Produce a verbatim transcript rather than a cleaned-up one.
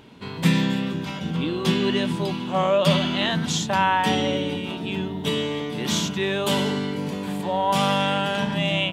Beautiful pearl inside you is still forming.